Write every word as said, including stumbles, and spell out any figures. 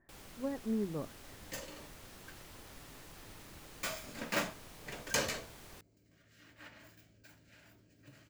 Let me look.